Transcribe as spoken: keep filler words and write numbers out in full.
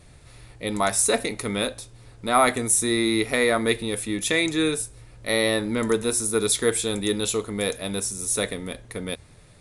In my second commit, now I can see, hey, I'm making a few changes, and remember, this is the description, the initial commit, and this is the second commit.